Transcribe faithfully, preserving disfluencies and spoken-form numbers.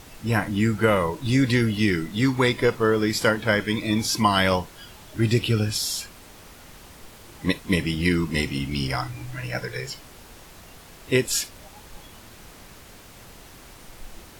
Yeah, you go. You do you. You wake up early, start typing, and smile. Ridiculous. M- maybe you, maybe me on many other days. It's